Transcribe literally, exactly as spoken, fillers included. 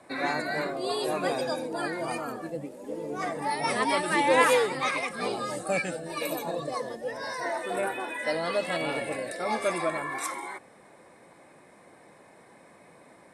Kalau anda tanya, kamu kan di mana?